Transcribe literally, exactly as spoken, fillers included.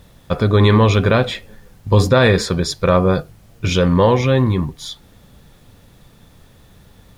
Dlatego nie może grać, bo zdaje sobie sprawę, że może nie móc.